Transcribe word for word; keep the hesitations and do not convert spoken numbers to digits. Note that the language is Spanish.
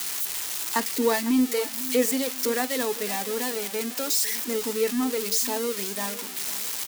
Actualmente es directora de la operadora de eventos del Gobierno del Estado de Hidalgo.